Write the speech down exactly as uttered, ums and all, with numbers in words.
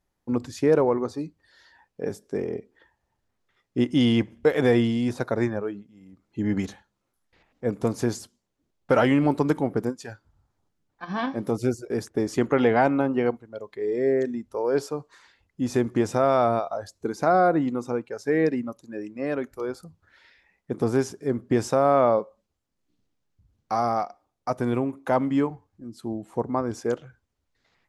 un noticiero o algo así, este, y, y de ahí sacar dinero y, y- y vivir. Entonces, pero hay un montón de competencia. Ajá. Entonces, este, siempre le ganan, llegan primero que él y todo eso, y se empieza a, a estresar y no sabe qué hacer y no tiene dinero y todo eso. Entonces empieza a, a tener un cambio en su forma de ser